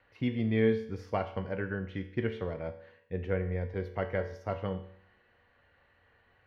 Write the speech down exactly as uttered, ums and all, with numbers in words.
T V News. This is Slash Film Editor-in-Chief Peter Sciretta, and joining me on today's podcast is Slash Film